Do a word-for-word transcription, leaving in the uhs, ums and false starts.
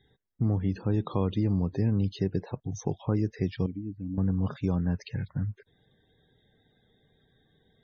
محیط‌های کاری مدرنی که به توافق‌های تجاری زمان ما خیانت کردند.